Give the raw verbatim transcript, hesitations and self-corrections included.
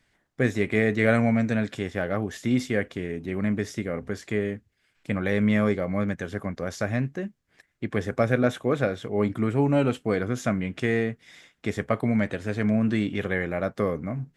Pues tiene que llegar un momento en el que se haga justicia, que llegue un investigador pues que, que no le dé miedo, digamos, meterse con toda esta gente y pues sepa hacer las cosas, o incluso uno de los poderosos también que, que sepa cómo meterse a ese mundo y, y revelar a todos, ¿no?